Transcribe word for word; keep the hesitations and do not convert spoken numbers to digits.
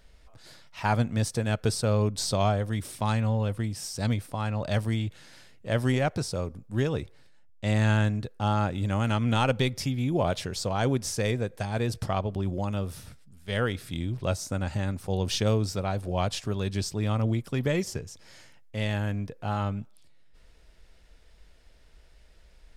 Haven't missed an episode, saw every final, every semifinal, every every episode, really. And, uh, you know, and I'm not a big T V watcher, so I would say that that is probably one of very few, less than a handful of shows that I've watched religiously on a weekly basis. And um,